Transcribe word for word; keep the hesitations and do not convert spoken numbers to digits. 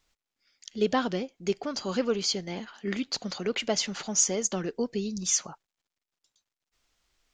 Les Barbets, des contre-révolutionnaires, luttent contre l'occupation française dans le haut pays niçois.